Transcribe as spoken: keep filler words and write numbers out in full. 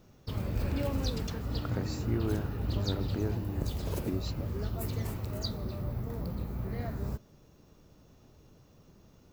Красивые зарубежные песни.